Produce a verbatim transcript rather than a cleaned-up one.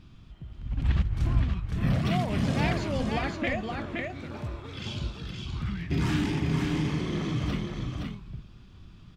Oh, it's an actual Black Panther. Black Panther.